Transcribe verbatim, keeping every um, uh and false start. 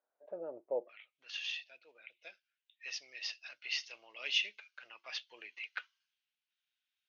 El tracte d'en Popper de societat oberta és més epistemològic que no pas polític.